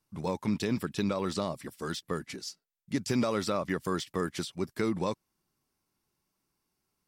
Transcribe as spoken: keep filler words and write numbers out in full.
Welcome ten for ten dollars off your first purchase. Get ten dollars off your first purchase with code WELCOME.